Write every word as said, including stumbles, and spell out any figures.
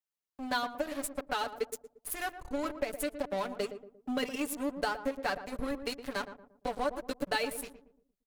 ਨਾਮਵਰ ਹਸਪਤਾਲ ਵਿੱਚ ਸਿਰਫ ਹੋਰ ਪੈਸੇ ਕਮਾਉਣ ਲਈ ਮਰੀਜ਼ ਨੂੰ ਦਾਖਲ ਕਰਦੇ ਹੋਏ ਦੇਖਣਾ ਬਹੁਤ ਦੁਖਦਾਈ ਸੀ।